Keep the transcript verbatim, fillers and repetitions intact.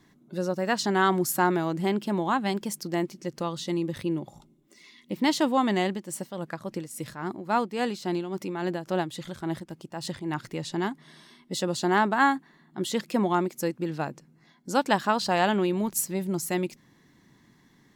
וזאת הייתה שנה עמוסה מאוד, הן כמורה והן כסטודנטית לתואר שני בחינוך. לפני שבוע מנהל בית הספר לקח אותי לשיחה, ובה הודיע לי שאני לא מתאימה לדעתו להמשיך לחנך את הכיתה שחינכתי השנה, ושבשנה הבאה אמשיך כמורה מקצועית בלבד. זאת לאחר שהיה לנו אימוץ סביב נושא מקצועי.